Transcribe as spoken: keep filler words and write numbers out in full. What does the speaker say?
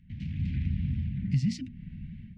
Is this a...